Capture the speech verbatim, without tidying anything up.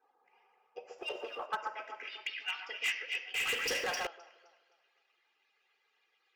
It stays it will automatically be routed to the encrypted level.